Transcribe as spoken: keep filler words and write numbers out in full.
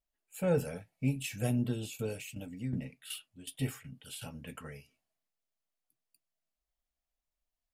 Further, each vendor's version of Unix was different to some degree.